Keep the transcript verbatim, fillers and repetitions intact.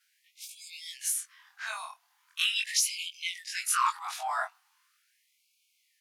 Stevens, who eighty percent never played soccer before.